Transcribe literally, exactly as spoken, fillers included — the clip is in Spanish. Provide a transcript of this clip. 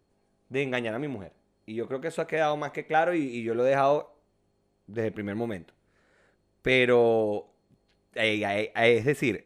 de engañar a mi mujer. Y yo creo que eso ha quedado más que claro y, y yo lo he dejado desde el primer momento. Pero, eh, eh, es decir,